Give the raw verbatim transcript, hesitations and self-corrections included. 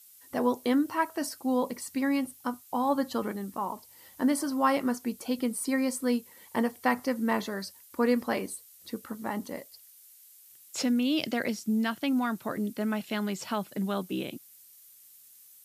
that will impact the school experience of all the children involved. And this is why it must be taken seriously and effective measures put in place to prevent it. To me, there is nothing more important than my family's health and well-being.